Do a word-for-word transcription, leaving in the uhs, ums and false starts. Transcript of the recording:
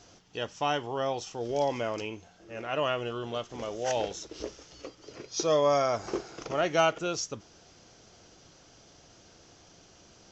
you have five rails for wall mounting, and I don't have any room left on my walls. So uh, when I got this, the